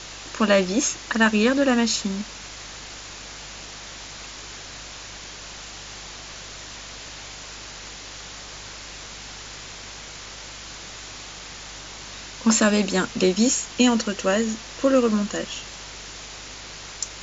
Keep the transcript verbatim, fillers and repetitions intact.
pour la vis à l'arrière de la machine. Conservez bien les vis et entretoises pour le remontage.